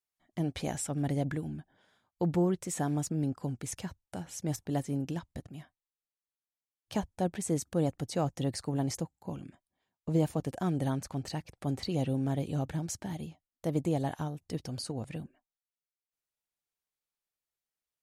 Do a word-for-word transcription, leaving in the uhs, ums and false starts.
en pjäs av Maria Blom, och bor tillsammans med min kompis Katta som jag spelat in Glappet med. Katta har precis börjat på Teaterhögskolan i Stockholm och vi har fått ett andrahandskontrakt på en trerummare i Abrahamsberg där vi delar allt utom sovrum.